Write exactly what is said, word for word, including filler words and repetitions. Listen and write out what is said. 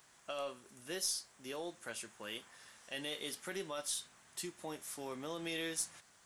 of this, the old pressure plate, and it is pretty much two point four millimeters.